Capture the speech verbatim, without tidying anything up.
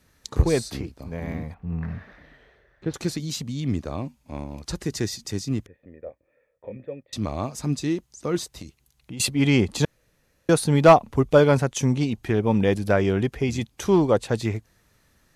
쿠에티. 네. 음. 계속해서 이십이위입니다. 어, 차트에 재, 재진입했습니다. 검정 치마 삼 집 Thirsty. 이십일위 지났습니다. 볼빨간 사춘기 이피 앨범 레드 다이어리 페이지 이가 차지했고